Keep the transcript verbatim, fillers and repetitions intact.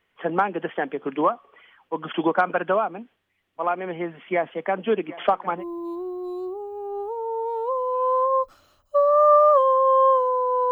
چەند مانگە دەستیان پێ کردووە و گفتوگۆکان بەردەوامن بەڵام ئێمە هێز سیاسیەکان جۆرێکی اتفاقمان